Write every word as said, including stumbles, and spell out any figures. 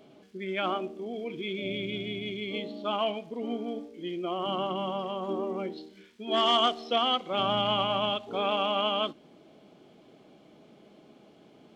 Kviantulii sau Brooklynais, vatsa rakas.